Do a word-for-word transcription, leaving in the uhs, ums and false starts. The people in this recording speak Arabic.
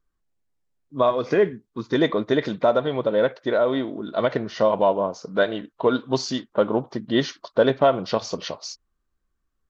ما قلت لك قلت لك قلت لك البتاع ده فيه متغيرات كتير قوي، والاماكن مش شبه بعضها صدقني. كل بصي، تجربه الجيش مختلفه من شخص لشخص.